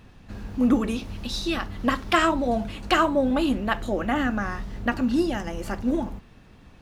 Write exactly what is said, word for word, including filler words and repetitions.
มึงดูดิไอ้เหี้ยนัดเก้าโมงเก้าโมงไม่เห็นนัดโผล่หน้ามานัดทำเหี้ยอะไรสัตว์ง่วง